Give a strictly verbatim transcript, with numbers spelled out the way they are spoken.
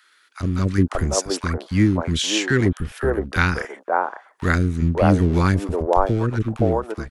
A lovely princess like you would surely prefer to die rather than be the wife of a poor little dwarf like